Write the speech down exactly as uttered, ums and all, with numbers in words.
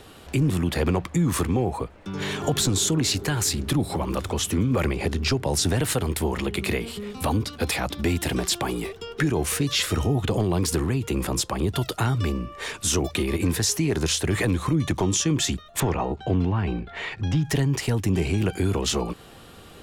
invloed hebben op uw vermogen. Op zijn sollicitatie droeg Juan dat kostuum waarmee hij de job als werfverantwoordelijke kreeg. Want het gaat beter met Spanje. Bureau Fitch verhoogde onlangs de rating van Spanje tot A min. Zo keren investeerders terug en groeit de consumptie, vooral online. Die trend geldt in de hele eurozone.